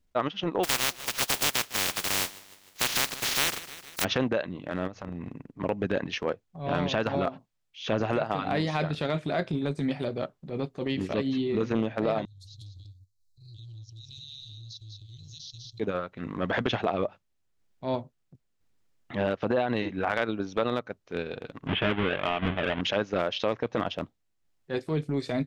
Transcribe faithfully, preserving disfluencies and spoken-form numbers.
لا مش عشان الاوفر، عشان دقني انا مثلا مربي دقني شويه، يعني مش اه عايز احلقها، اه. مش عايز احلقها ممكن على اي النص حد يعني. شغال في الاكل لازم يحلق ده ده ده الطبيعي في بالظبط اي لازم اي يحلقها حاجه. كده، لكن ما بحبش احلقها بقى. اه آه، فده يعني الحاجات اللي بالنسبه لي انا كانت، آه، مش عايز اعملها، يعني مش عايز اشتغل كابتن عشان. كانت فوق الفلوس يعني.